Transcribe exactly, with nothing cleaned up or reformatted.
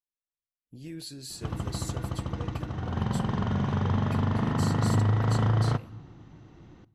Users of the software can monitor and compute system activity.